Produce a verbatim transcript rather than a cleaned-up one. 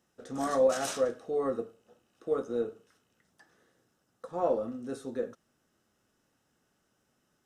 Tomorrow, after I pour the pour the column, this will get